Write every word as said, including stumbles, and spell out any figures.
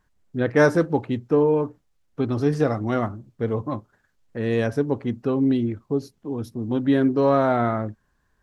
Mira que hace poquito, pues no sé si será nueva, pero eh, hace poquito mi hijo estu- estuvimos viendo